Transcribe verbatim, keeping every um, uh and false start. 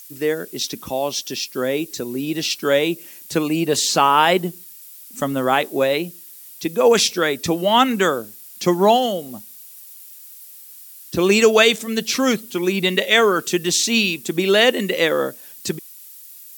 there is to cause to stray, to lead astray, to lead aside from the right way, to go astray, to wander, to roam, to lead away from the truth, to lead into error, to deceive, to be led into error, to be